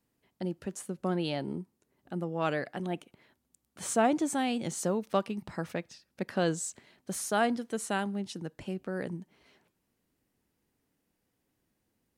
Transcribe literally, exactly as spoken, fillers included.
and he puts the bunny in and the water, and like the sound design is so fucking perfect because the sound of the sandwich and the paper and